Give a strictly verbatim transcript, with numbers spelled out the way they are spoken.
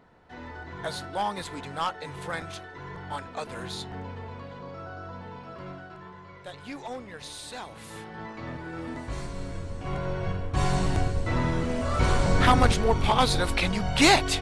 as long as we do not infringe on others, that you own yourself. How much more positive can you get?